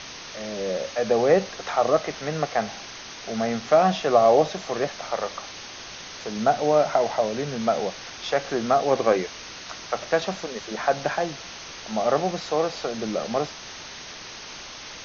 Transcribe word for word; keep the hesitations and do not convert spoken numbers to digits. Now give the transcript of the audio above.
ادوات اتحركت من مكانها، وما ينفعش العواصف والريح تحركها في المأوى او حوالين المأوى، شكل المأوى اتغير. فاكتشفوا ان في حد حي. اما قربوا بالصور الص- بالاقمار